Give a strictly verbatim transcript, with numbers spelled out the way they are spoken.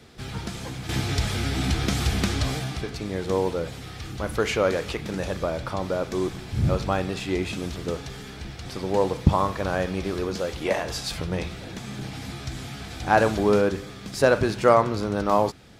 fifteen years old, I, my first show I got kicked in the head by a combat boot. That was my initiation into the, to the world of punk, and I immediately was like, yeah, this is for me. Adam would set up his drums, and then all